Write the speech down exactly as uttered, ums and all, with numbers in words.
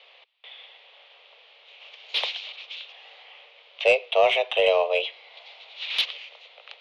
Ты тоже клевый.